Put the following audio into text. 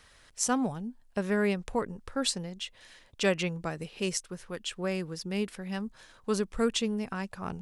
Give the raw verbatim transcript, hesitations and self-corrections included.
Someone, a very important personage, judging by the haste with which way was made for him, was approaching the icon.